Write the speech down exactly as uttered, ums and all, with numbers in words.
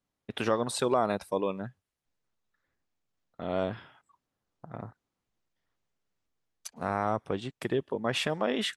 E tu joga no celular, né? Tu falou, né? É. Ah, ah, pode crer, pô. Mas chama aí,